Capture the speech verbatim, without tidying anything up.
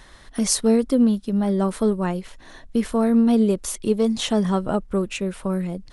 I swear to make you my lawful wife before my lips even shall have approached your forehead.